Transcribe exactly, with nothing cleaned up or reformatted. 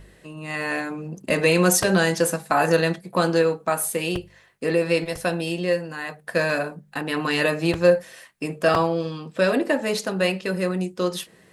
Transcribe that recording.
É, é bem emocionante essa fase. Eu lembro que quando eu passei, eu levei minha família. Na época, a minha mãe era viva, então foi a única vez também que eu reuni todos.